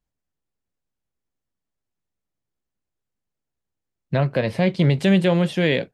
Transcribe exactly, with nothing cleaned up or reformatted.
なんかね、最近めちゃめちゃ面白い